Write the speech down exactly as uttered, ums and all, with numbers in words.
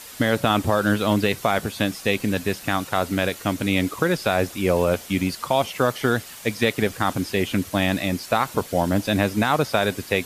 Marathon Partners owns a five percent stake in the discount cosmetic company and criticized E L F Beauty's cost structure, executive compensation plan, and stock performance, and has now decided to take